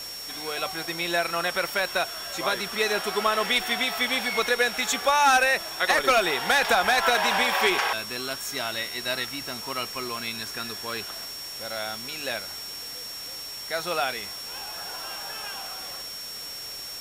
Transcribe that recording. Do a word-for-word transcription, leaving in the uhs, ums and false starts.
La presa di Miller non è perfetta, ci Vai. va di piede il tucumano Biffi, Biffi, Biffi potrebbe anticipare, eccola, eccola lì. lì, meta, meta di Biffi del laziale e dare vita ancora al pallone, innescando poi per Miller. Casolari,